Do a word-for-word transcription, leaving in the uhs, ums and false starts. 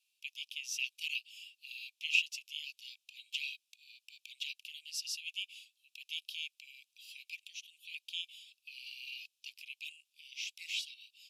بدی کې زیاتره پېښې چې دي یا د پنجاب په پنجاب کې رامنځته شوي دي او په دې کې په خیبر پښتونخوا کې تقریبا شپږ سوه